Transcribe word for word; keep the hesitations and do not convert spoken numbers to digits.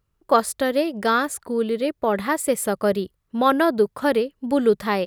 କଷ୍ଟରେ ଗାଁ ସ୍କୁଲରେ ପଢ଼ା ଶେଷ କରି, ମନ ଦୁଃଖରେ ବୁଲୁଥାଏ ।